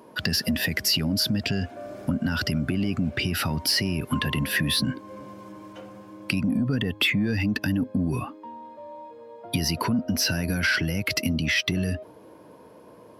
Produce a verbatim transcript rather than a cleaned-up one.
das Infektionsmittel und nach dem billigen P V C unter den Füßen. Gegenüber der Tür hängt eine Uhr. Ihr Sekundenzeiger schlägt in die Stille